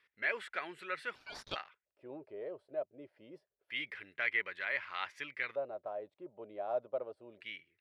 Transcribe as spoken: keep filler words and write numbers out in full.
میں اس کاؤنسلر سے خوش تھا کیونکہ اس نے اپنی فیس فی گھنٹہ کے بجائے حاصل کردہ نتائج کی بنیاد پر وصول کی۔